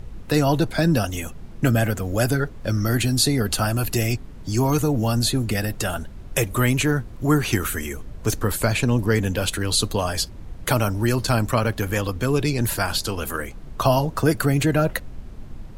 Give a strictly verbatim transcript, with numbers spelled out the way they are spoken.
They all depend on you. No matter the weather, emergency, or time of day, you're the ones who get it done. At Grainger, we're here for you with professional-grade industrial supplies. Count on real-time product availability and fast delivery. Call, click Grainger dot com.